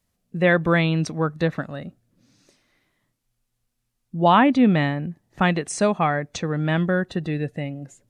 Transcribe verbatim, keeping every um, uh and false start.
their brains work differently. Why do men find it so hard to remember to do the things